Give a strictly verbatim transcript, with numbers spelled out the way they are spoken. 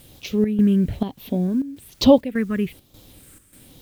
streaming platforms. Talk, everybody.